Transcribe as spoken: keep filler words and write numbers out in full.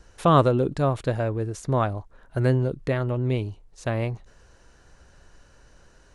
Father looked after her with a smile, and then looked down on me, saying,